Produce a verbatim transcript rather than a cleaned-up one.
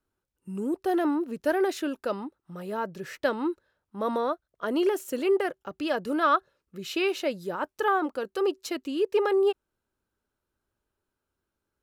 नूतनं वितरणशुल्कं मया दृष्टम्, मम अनिलसिलिण्डर् अपि अधुना विशेषयात्रां कर्तुम् इच्छति इति मन्ये।